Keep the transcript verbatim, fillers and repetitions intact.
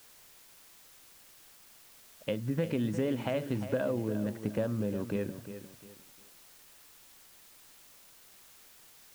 اديتك اللي زي الحافز بقى وانك تكمل وكده.